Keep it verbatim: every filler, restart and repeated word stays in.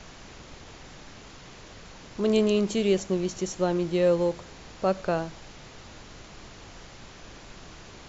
Мне не интересно вести с вами диалог. Пока.